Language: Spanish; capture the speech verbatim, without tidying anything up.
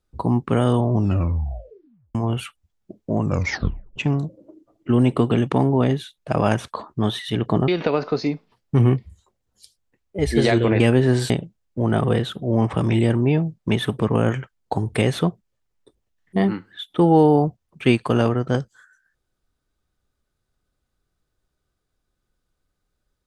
Comprado uno. Vamos, uno. Chin. Lo único que le pongo es Tabasco. No sé si lo Y conoces. el Tabasco sí. Ujú. Ese Y es ya con lo que a eso. veces eh, una vez un familiar mío me hizo probar con queso. Eh, Mm. estuvo rico, la verdad.